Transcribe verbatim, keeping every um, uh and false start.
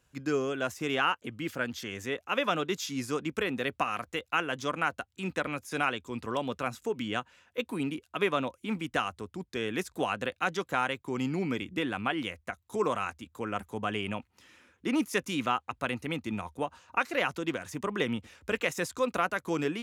D, la Serie A e B francese avevano deciso di prendere parte alla giornata internazionale contro l'omotransfobia e quindi avevano invitato tutte le squadre a giocare con i numeri della maglietta colorati con l'arcobaleno. L'iniziativa, apparentemente innocua, ha creato diversi problemi perché si è scontrata con l'I